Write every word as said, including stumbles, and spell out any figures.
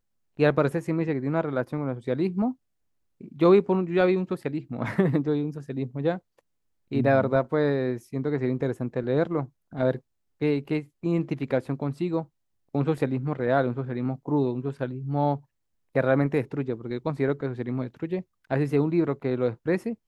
Y al parecer sí me dice que tiene una relación con el socialismo. Yo vi por un, yo ya vi un socialismo, yo vi un socialismo ya. Y la Ujú. verdad, pues siento que sería interesante leerlo, a ver qué, qué identificación consigo con un socialismo real, un socialismo crudo, un socialismo que realmente destruye, porque yo considero que el socialismo destruye. Así sea un libro que lo exprese,